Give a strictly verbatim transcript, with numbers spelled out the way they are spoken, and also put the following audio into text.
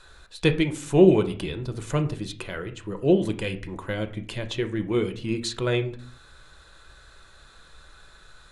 Stepping forward again to the front of his carriage, where all the gaping crowd could catch every word, he exclaimed,